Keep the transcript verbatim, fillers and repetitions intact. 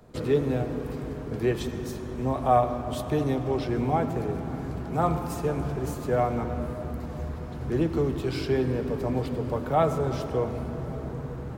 Рождение в вечность. Ну а Успение Божией Матери нам, всем христианам, великое утешение, потому что показывает, что